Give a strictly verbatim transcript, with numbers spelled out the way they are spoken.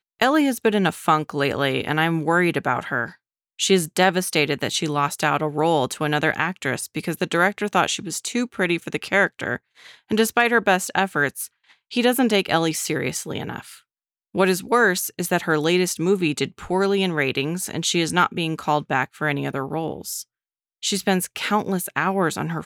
Ellie has been in a funk lately, and I'm worried about her. She is devastated that she lost out a role to another actress because the director thought she was too pretty for the character, and despite her best efforts, he doesn't take Ellie seriously enough. What is worse is that her latest movie did poorly in ratings, and she is not being called back for any other roles. She spends countless hours on her